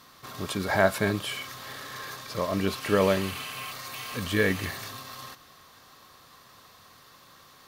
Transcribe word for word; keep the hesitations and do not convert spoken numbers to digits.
which is a half inch. So I'm just drilling a jig.